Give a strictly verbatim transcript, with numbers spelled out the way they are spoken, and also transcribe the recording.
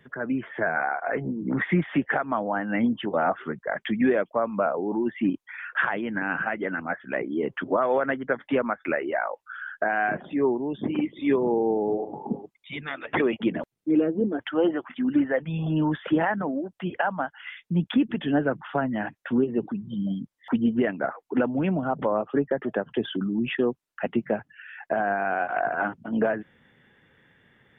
Kabisa sisi kama wananchi wa Afrika tujue ya kwamba Urusi haina haja na maslahi yetu. Wao wanajitafutia maslahi yao. Uh, sio Urusi, sio China na sio wengine. Ni lazima tuweze kujiuliza ni uhusiano upi ama ni kipi tunaweza kufanya tuweze kuji, kujijenga. La muhimu hapa wa Afrika tutafute suluhisho katika uh, ngazi